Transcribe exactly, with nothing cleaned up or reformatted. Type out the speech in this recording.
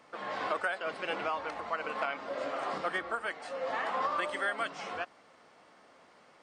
Okay. So it's been in development for quite a bit of time. Okay, perfect. Thank you very much.